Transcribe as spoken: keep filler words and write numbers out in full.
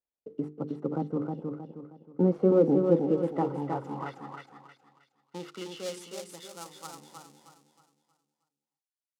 из подступатуха. Но сегодня терпеть так невозможно. Не включая свет, зашла в ванну.